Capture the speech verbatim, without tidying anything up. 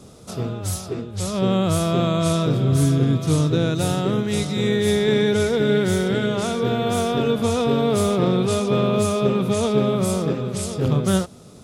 از روی تو دلم میگیره اول فاز اول فاز